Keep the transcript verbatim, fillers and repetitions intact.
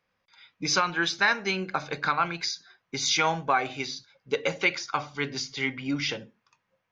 This understanding of economics is shown by his "The Ethics of Redistribution".